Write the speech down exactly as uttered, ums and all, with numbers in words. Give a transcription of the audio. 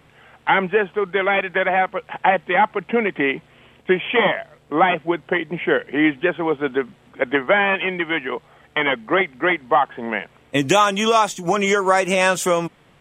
I'm just so delighted that I have had the opportunity to share life with Peyton Sher. He just was a, div- a divine individual and a great, great boxing man. And, Don, you lost one of your right hands from